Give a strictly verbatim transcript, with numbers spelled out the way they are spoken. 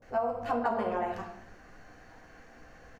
แล้วทำตำแหน่งอะไรคะ